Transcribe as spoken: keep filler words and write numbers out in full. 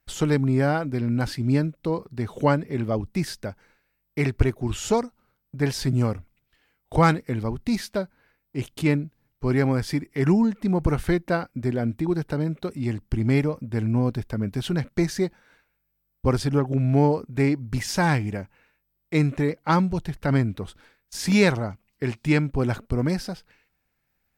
solemnidad del nacimiento de Juan el Bautista, el precursor del Señor. Juan el Bautista es quien, podríamos decir, el último profeta del Antiguo Testamento y el primero del Nuevo Testamento. Es una especie, por decirlo de algún modo, de bisagra entre ambos testamentos. Cierra el tiempo de las promesas